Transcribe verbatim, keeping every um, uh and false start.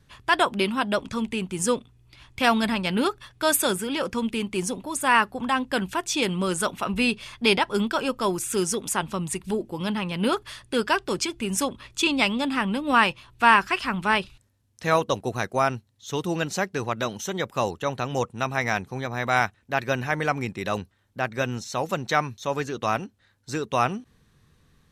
tác động đến hoạt động thông tin tín dụng. Theo Ngân hàng Nhà nước, cơ sở dữ liệu thông tin tín dụng quốc gia cũng đang cần phát triển mở rộng phạm vi để đáp ứng các yêu cầu sử dụng sản phẩm dịch vụ của Ngân hàng Nhà nước từ các tổ chức tín dụng, chi nhánh ngân hàng nước ngoài và khách hàng vay. Theo Tổng cục Hải quan, số thu ngân sách từ hoạt động xuất nhập khẩu trong tháng một năm hai nghìn không trăm hai mươi ba đạt gần hai mươi lăm nghìn tỷ đồng, đạt gần sáu phần trăm so với dự toán. Dự toán